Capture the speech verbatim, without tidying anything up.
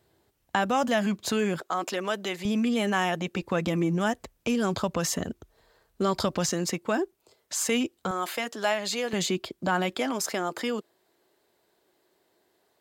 À bord de la rupture entre le mode de vie millénaire des Pequagaminuit et l'Anthropocène. L'Anthropocène, c'est quoi? C'est en fait l'ère géologique dans laquelle on serait entré au